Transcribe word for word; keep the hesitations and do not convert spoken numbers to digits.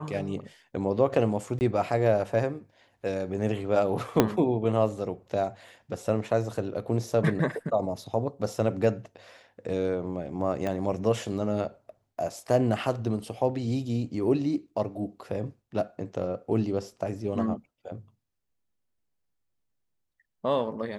يعني الموضوع كان المفروض يبقى حاجة، فاهم؟ آه، بنرغي بقى و- مم. وبنهزر وبتاع. بس انا مش عايز أخل... اكون السبب انك تطلع مع صحابك، بس انا بجد آه، ما ما- يعني مرضاش ان انا استنى حد من صحابي يجي يقول لي ارجوك، فاهم؟ لا، انت قول لي بس انت عايز ايه وانا هعمل، مم. فاهم؟ اه والله يعني